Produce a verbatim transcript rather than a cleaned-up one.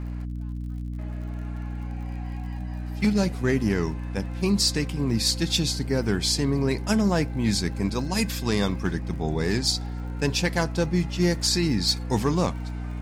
If you like radio that painstakingly stitches together seemingly unalike music in delightfully unpredictable ways, then check out W G X C's Overlooked.